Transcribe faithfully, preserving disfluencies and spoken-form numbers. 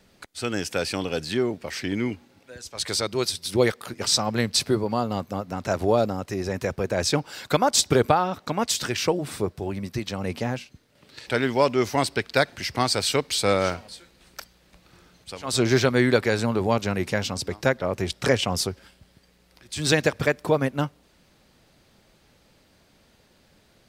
comme ça dans les stations de radio, par chez nous. C'est parce que ça doit, tu dois y ressembler un petit peu pas mal dans, dans, dans ta voix, dans tes interprétations. Comment tu te prépares? Comment tu te réchauffes pour imiter Johnny Cash? Je suis allé le voir deux fois en spectacle, puis je pense à ça, puis ça... ça chanceux. J'ai jamais eu l'occasion de voir Johnny Cash en spectacle, alors tu es très chanceux. Et tu nous interprètes quoi maintenant?